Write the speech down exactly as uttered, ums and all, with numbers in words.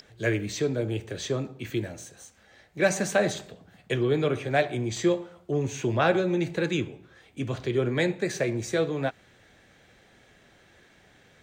la División de Administración y Finanzas. Gracias a esto, el gobierno regional inició un sumario administrativo y posteriormente se ha iniciado una